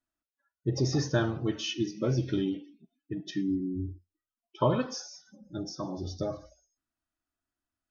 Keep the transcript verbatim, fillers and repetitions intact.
It's a system which is basically into toilets and some other stuff.